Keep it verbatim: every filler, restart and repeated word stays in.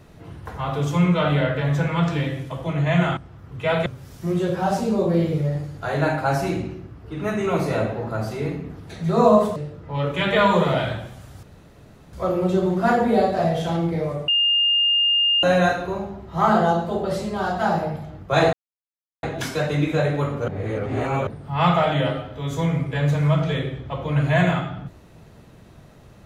हाँ तो सुन कालिया, टेंशन मत ले, अपन है ना। क्या क्या? मुझे खांसी हो गई है। आइला खांसी? कितने दिनों से आपको खांसी है? दो हफ्ते। और क्या क्या हो रहा है? और मुझे बुखार भी आता है शाम के वक्त। आता है रात को? हाँ, रात को पसीना आता है। भाई इसका टीबी का रिपोर्ट कर। हाँ कालिया, तो सुन टेंशन मत ले, अपन है ना।